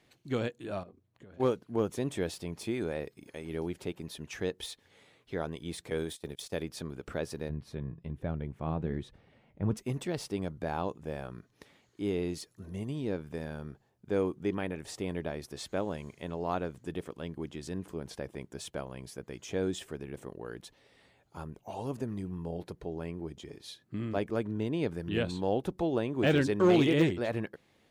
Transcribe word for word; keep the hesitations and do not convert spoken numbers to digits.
Go ahead. Uh, go ahead. Well, well, it's interesting too. Uh, you know, we've taken some trips here on the East Coast and have studied some of the presidents and, and founding fathers. And what's interesting about them is many of them, though they might not have standardized the spelling, and a lot of the different languages influenced, I think, the spellings that they chose for the different words. Um, all of them knew multiple languages. Mm. Like like many of them yes. knew multiple languages. At an and early age. It, at an,